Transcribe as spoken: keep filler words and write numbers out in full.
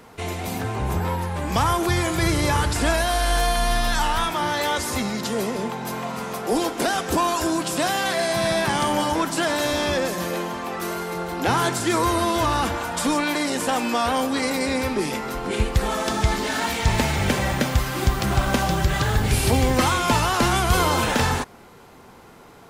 Mawimbi yache ama yasije, upepo uje ama uje, najua tuliza mawimbi.